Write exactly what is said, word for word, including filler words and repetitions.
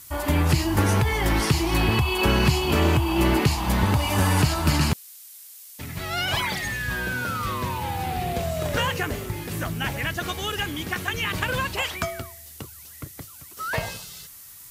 バカめ、そんなヘナチョコボールが味方に当たるわけ。